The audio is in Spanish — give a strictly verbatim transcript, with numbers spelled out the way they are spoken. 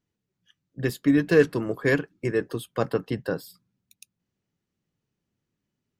Despídete de tu mujer y de tus patatitas